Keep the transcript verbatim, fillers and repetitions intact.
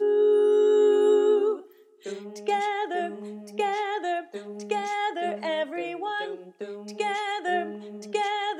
Together, together, together, everyone, together, together.